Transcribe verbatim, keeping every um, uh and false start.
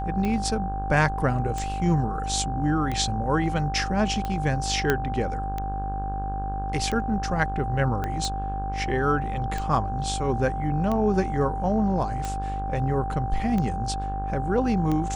It needs a background of humorous, wearisome, or even tragic events shared together. A certain tract of memories shared in common so that you know that your own life and your companions have really moved